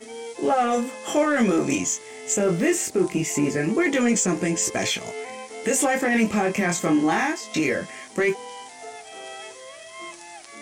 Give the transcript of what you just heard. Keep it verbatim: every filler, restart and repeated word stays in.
love horror movies. So this spooky season, we're doing something special. This Life Writing podcast from last year breaks